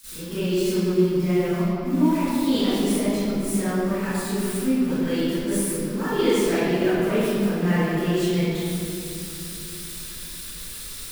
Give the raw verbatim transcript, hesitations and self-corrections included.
In case you're moving down, you are keen as you said to himself, perhaps too frequently, to listen. Why is the idea of breaking from that engagement?